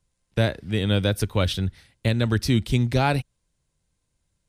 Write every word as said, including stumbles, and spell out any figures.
That, you know, that's a question. And number two, can God